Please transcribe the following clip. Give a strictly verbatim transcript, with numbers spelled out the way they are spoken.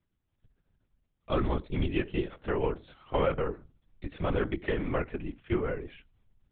Almost immediately afterwards, however, its mother became markedly feverish.